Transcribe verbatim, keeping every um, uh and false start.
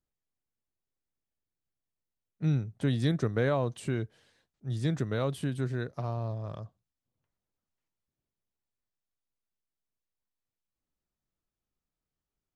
嗯，就已经准备要去，已经准备要去，就是啊，